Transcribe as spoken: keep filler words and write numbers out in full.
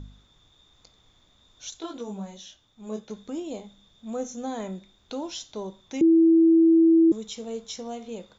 что думаешь мы тупые мы знаем то что ты выучивает человек